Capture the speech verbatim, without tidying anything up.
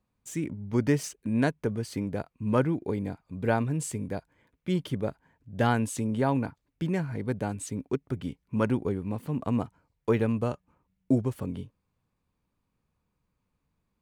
ꯁꯤ ꯕꯨꯙꯤꯁꯠ ꯅꯠꯇꯕꯁꯤꯡꯗ ꯃꯔꯨꯑꯣꯏꯅ ꯕ꯭ꯔꯥꯍꯃꯟꯁꯤꯡꯗ ꯄꯤꯈꯤꯕ ꯗꯥꯟꯁꯤꯡ ꯌꯥꯎꯅ ꯄꯤꯅꯍꯩꯕ ꯗꯥꯟꯁꯤꯡ ꯎꯠꯄꯒꯤ ꯃꯔꯨꯑꯣꯏꯕ ꯃꯐꯝ ꯑꯃ ꯑꯣꯏꯔꯝꯕ ꯎꯕ ꯐꯪꯉꯤ꯫